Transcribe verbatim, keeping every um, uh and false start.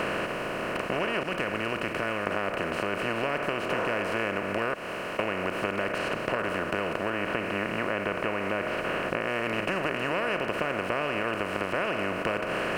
What do you look at when you look at Kyler and Hopkins? So if you lock those two guys in, where are you going with the next part of your build? Where do you think you, you end up going next? And you do, you are able to find the value or the, the value, but